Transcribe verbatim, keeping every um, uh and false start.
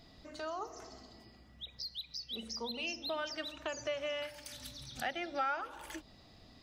बच्चों इसको भी एक बॉल गिफ्ट करते हैं। अरे वाह,